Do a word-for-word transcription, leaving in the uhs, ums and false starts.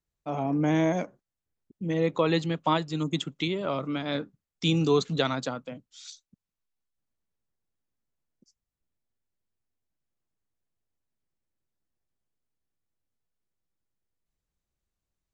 आ, मैं मेरे कॉलेज में पाँच दिनों की छुट्टी है और मैं तीन दोस्त जाना चाहते हैं।